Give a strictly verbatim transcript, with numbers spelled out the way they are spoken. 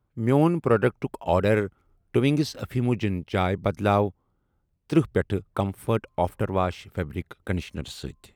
میٚون پروڈکٹُک order Twinings infusion چاے بدلاو تٔرہ پیٹہِ comfort after wash fabric conditioner سۭتۍ۔